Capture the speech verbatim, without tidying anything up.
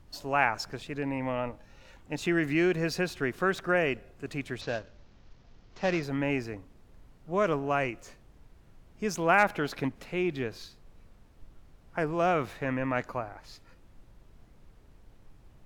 last because she didn't even want to. And she reviewed his history. First grade, the teacher said, Teddy's amazing. What a light. His laughter is contagious. I love him in my class.